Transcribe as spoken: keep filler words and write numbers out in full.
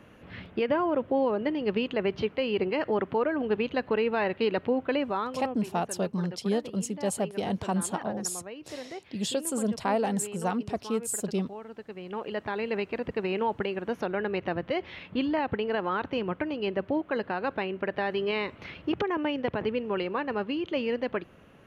ஏதோ ஒரு பூவை வந்து நீங்க வீட்ல வச்சுக்கிட்டே இருங்க. ஒரு பொருள் உங்க வீட்ல குறைவா இருக்கு இல்ல பூக்களே வாங்கணும் Kettenfahrzeug montiert und sieht deshalb wie ein Panzer aus. Die Geschütze sind Teil eines Gesamtpakets, zu dem போறதுக்கு வேணும் இல்ல தலையில வைக்கிறதுக்கு வேணும் அப்படிங்கறத சொல்லணுமே தவிர்த்து இல்ல அப்படிங்கற வார்த்தையை மட்டும் நீங்க இந்த பூக்களுக்காக பயன்படுத்தாதீங்க. இப்போ நம்ம இந்த பதிவின் மூலமா நம்ம வீட்ல இருந்தபடி